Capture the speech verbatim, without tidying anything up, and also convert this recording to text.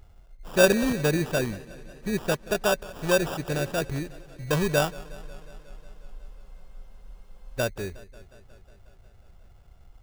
सरणी वरिसाई ही सप्तकात स्वर शिकण्यासाठी बहुधा जाते.